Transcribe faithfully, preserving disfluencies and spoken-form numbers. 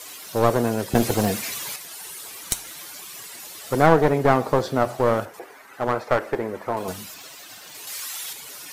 eleven and a tenth of an inch. But now we're getting down close enough where I want to start fitting the tone ring.